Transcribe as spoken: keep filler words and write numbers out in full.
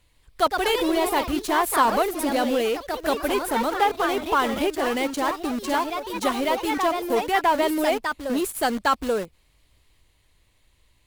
कपडे धुण्यासाठीच्या साबण चुऱ्यामुळे कपडे चमकदारपणे पांढरे करण्याच्या तुमच्या जाहिरातींच्या खोट्या दाव्यांमुळे मी संतापलोय.